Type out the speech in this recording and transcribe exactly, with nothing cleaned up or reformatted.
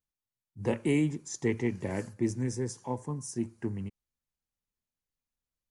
The Age stated that businesses often seek to minimize